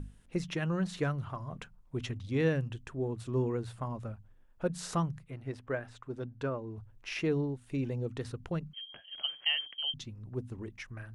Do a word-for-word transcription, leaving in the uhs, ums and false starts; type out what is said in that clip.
His generous young heart, which had yearned towards Laura's father, had sunk in his breast with a dull, chill feeling of disappointment with the rich man.